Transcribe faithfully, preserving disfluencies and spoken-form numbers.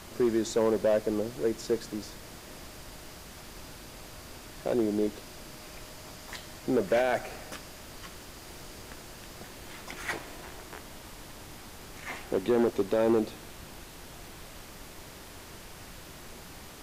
previous owner back in the late sixties. Kind of unique. In the back, again with the diamond